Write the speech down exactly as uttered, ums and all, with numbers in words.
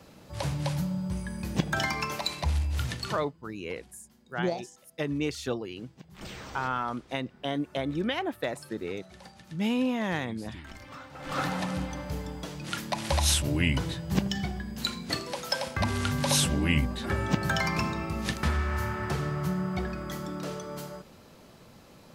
appropriate, right? Yes. Initially. Um, and, and, and you manifested it. Man. Sweet. Sweet.